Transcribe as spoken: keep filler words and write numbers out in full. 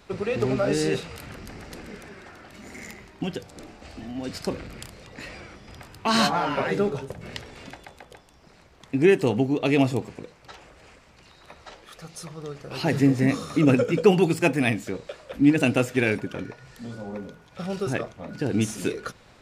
プレートもないし。もうちょもう一つ。ああ、どうか。グレート僕あげましょうかこれ。二つほどいただいて。はい、全然今一個も僕使ってないんですよ。皆さん助けられてたんで。あ、本当ですか。はい、じゃあ三つ。